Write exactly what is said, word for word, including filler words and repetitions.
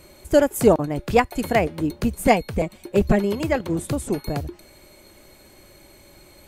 Ristorazione, piatti freddi, pizzette e panini dal gusto super.